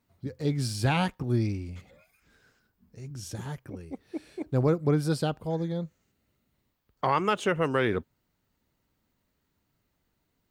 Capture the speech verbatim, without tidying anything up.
Yeah, exactly. Exactly. Now, what what is this app called again? Oh, I'm not sure if I'm ready to.